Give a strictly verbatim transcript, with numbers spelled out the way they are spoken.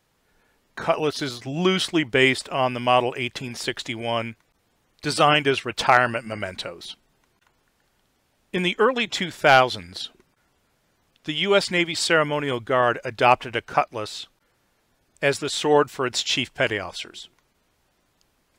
Cutlass is loosely based on the model eighteen sixty-one, designed as retirement mementos. In the early two thousands, the U S Navy Ceremonial Guard adopted a cutlass as the sword for its chief petty officers.